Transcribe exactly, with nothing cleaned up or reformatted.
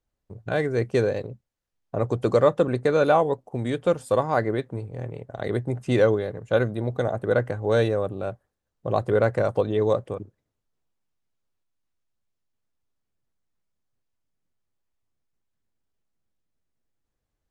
حاجة زي كده يعني. انا كنت جربت قبل كده لعبة الكمبيوتر، صراحة عجبتني يعني، عجبتني كتير قوي يعني. مش عارف دي ممكن اعتبرها كهواية ولا ولا اعتبرها كتضييع وقت ولا.